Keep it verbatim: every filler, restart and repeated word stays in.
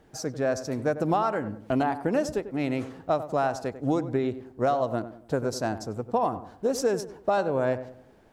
suggesting that the modern anachronistic meaning of plastic would be relevant to the sense of the poem. This is, by the way,